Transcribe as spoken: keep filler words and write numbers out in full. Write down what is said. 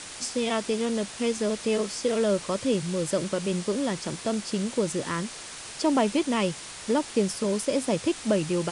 Mediterranean Pressure theo xê lờ có thể mở rộng và bền vững là trọng tâm chính của dự án. Trong bài viết này, blog Tiền số sẽ giải thích bảy điều